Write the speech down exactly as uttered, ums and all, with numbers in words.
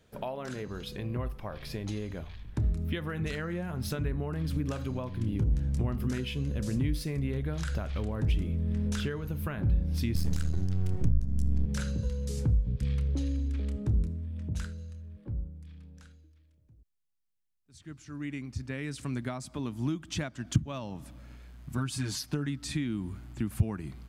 all our neighbors in North Park, San Diego. If you're ever in the area on Sunday mornings, we'd love to welcome you. More information at renew san diego dot org. Share with a friend. See you soon. The scripture reading today is from the Gospel of Luke, chapter twelve, verses thirty-two through forty.